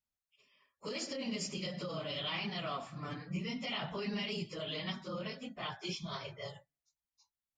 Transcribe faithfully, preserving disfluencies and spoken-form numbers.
Questo investigatore, Rainer Hoffmann, diventerà poi marito e allenatore di Patty Schnyder.